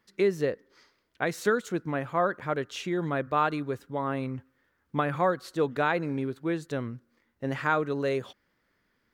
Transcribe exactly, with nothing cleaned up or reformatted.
is it? I search with my heart how to cheer my body with wine, my heart still guiding me with wisdom and how to lay